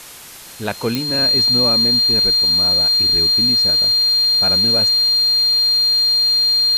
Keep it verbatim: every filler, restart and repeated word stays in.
La colina es nuevamente retomada y reutilizada para nuevas